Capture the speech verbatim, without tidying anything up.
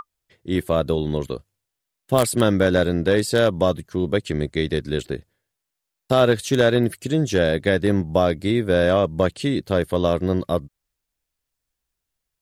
ifadə olunurdu. Fars mənbələrində isə Badkubə kimi qeyd edilirdi. Tarixçilərin fikrincə, qədim Baqi və ya Baki tayfalarının ad